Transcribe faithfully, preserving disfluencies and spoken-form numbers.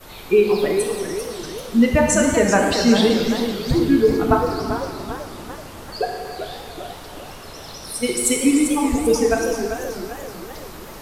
Et en fait, les personnes qu'elle va piéger tout du long, à partir de là, c'est uniquement pour que ces personnes